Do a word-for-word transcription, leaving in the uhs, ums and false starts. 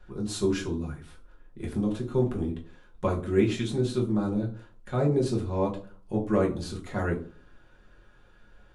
and social life, if not accompanied by graciousness of manner, kindness of heart, or brightness of character.